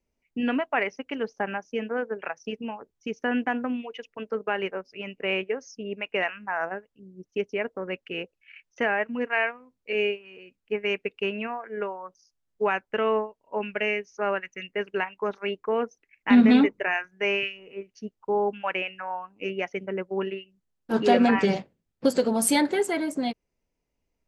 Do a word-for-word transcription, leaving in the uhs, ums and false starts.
No me parece que lo están haciendo desde el racismo. Sí están dando muchos puntos válidos y entre ellos sí me quedaron nada y sí es cierto de que se va a ver muy raro eh, que de pequeño los cuatro hombres adolescentes blancos ricos anden Ujú, detrás de el chico moreno y haciéndole bullying y demás. totalmente. Justo como si antes eres negro.